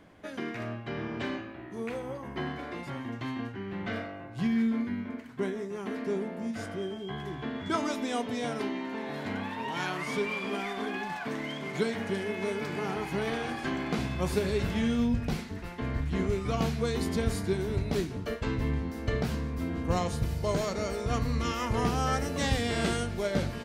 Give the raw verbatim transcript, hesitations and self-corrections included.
You bring out the beast in me. Bill Risby on piano. While I'm sitting around drinking with my friends, I say you, you is always testing me. Cross the borders of my heart again. Well,